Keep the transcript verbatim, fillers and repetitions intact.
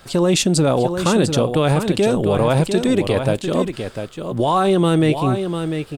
Calculations about what kind of job do I have to get? What do I have to do to get that job? Why am I making...